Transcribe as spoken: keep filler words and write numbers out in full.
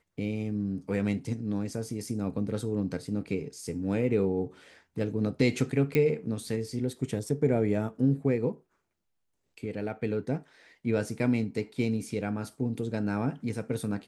Em, obviamente no es así, sino contra su voluntad, sino que se muere o de alguno. De hecho, creo que, no sé si lo escuchaste, pero había un juego que era la pelota y básicamente quien hiciera más puntos ganaba y esa persona